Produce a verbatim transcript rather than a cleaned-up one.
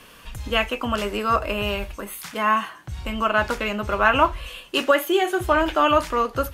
ya que como les digo, eh, pues ya tengo rato queriendo probarlo. Y pues sí, esos fueron todos los productos